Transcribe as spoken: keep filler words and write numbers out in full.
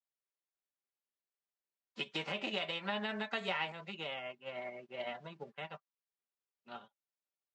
chị chị thấy cái ghè đen nó nó nó có dài hơn cái ghè ghè ghè mấy vùng khác không? Ờ.